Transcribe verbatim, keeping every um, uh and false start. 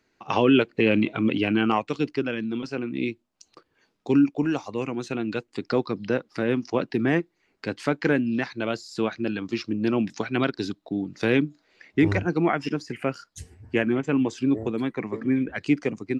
هقول لك يعني أم- يعني انا اعتقد كده، لان مثلا ايه، كل كل حضاره مثلا جت في الكوكب ده، فاهم، في وقت ما كانت فاكره ان احنا بس، واحنا اللي مفيش مننا، واحنا مركز الكون، فاهم. يمكن مم. احنا كمان واقعين في نفس الفخ. يعني مثلا المصريين القدماء كانوا فاكرين، اكيد كانوا فاكرين